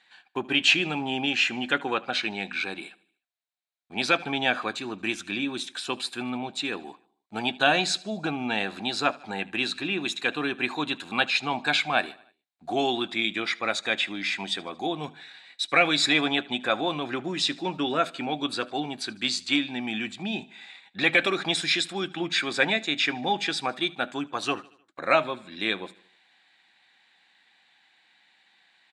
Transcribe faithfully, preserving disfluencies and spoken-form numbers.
по причинам, не имеющим никакого отношения к жаре. Внезапно меня охватила брезгливость к собственному телу, но не та испуганная, внезапная брезгливость, которая приходит в ночном кошмаре. Голый ты идешь по раскачивающемуся вагону, справа и слева нет никого, но в любую секунду лавки могут заполниться бездельными людьми, для которых не существует лучшего занятия, чем молча смотреть на твой позор вправо-влево.